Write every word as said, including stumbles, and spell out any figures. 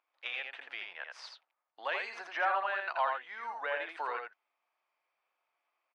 and convenience. Ladies and gentlemen, are you ready for a